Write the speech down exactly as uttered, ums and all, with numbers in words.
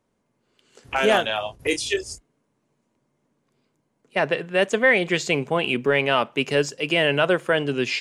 I yeah. don't know. It's just... Yeah, th that's a very interesting point you bring up, because, again, another friend of the